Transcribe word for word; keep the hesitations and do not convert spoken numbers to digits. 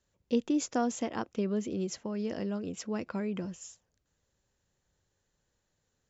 eighty stalls set up tables in its foyer along its wide corridors